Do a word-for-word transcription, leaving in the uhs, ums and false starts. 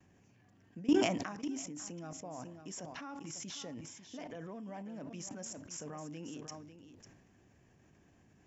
Being an artist in Singapore is a tough decision, let alone running a business surrounding it.